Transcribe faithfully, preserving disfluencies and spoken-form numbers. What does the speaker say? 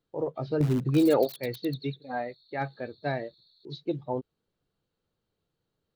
और असल ज़िंदगी में वो कैसे दिख रहा है, क्या करता है, उसके भाव